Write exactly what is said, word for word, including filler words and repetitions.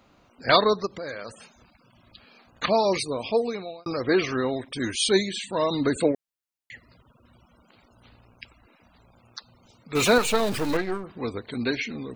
out of the path, caused the Holy One of Israel to cease from before. Does that sound familiar with the condition of the